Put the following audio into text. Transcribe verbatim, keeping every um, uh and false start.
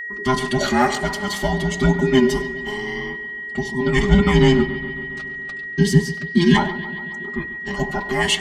Dat we toch graag wat, wat foto's, documenten. Uh, toch willen nemen. Is dit? Ja. En ook wat pers.